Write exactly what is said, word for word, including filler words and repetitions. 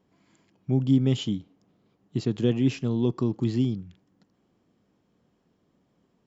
Mugi Meshi is a traditional local cuisine